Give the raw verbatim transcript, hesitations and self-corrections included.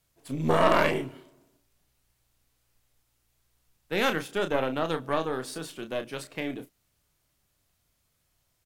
It's mine. They understood that another brother or sister that just came to